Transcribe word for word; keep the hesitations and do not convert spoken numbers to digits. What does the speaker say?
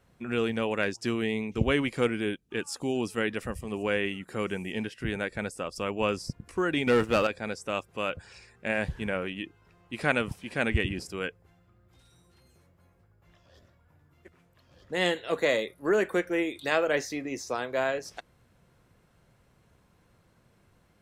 really know what I was doing. The way we coded it at school was very different from the way you code in the industry and that kind of stuff. So I was pretty nervous about that kind of stuff, but eh, you know, you you kind of you kind of get used to it. Man, okay, really quickly, now that I see these slime guys,